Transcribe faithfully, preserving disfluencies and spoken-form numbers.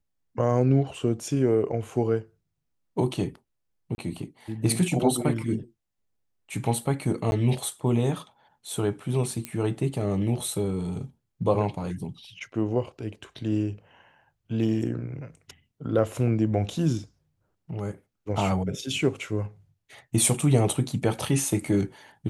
Bah, un ours, tu sais, euh, en forêt. Ok, ok, ok. Il Est-ce est que tu trop penses pas que dangereux. tu penses pas qu'un ours polaire serait plus en sécurité qu'un ours euh, Bah, brun, par exemple? si tu peux voir avec toutes les, les, la fonte des banquises, Ouais. j'en suis Ah pas ouais. si sûr, tu vois. Et surtout, il y a un truc hyper triste, c'est que